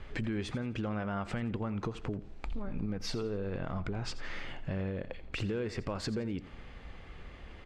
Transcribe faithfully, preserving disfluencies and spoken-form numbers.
depuis deux semaines, puis là, on avait enfin le droit à une course pour ouais. mettre ça euh, en place. Euh, puis là, il s'est passé ben des